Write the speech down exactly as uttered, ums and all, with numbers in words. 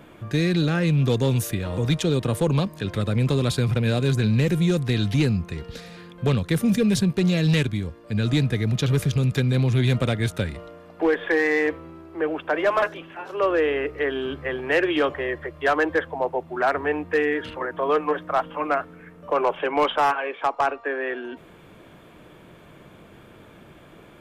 de la endodoncia, o dicho de otra forma, el tratamiento de las enfermedades del nervio del diente. Bueno, ¿qué función desempeña el nervio en el diente, que muchas veces no entendemos muy bien para qué está ahí? Pues eh, me gustaría matizarlo de el, el nervio, que efectivamente es como popularmente, sobre todo en nuestra zona, conocemos a esa parte del